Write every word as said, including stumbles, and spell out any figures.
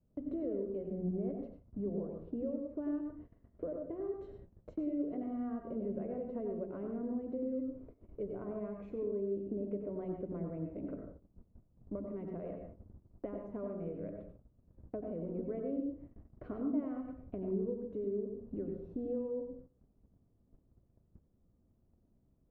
to do is knit your heel flap for about two and a half inches. I gotta tell you, what I normally do is I actually make it the length of my ring finger. What can I tell you? That's how I measure it. Okay, when you're ready, come back and we will do your heel